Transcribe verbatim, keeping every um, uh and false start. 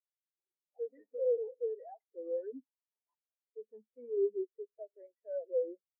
So here's what I did afterwards. You can see he's just suffering terribly